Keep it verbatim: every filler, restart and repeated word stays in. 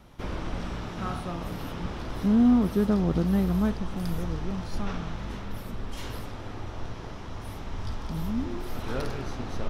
嗯，我觉得我的那个麦克风没有用上。嗯，主要是新小。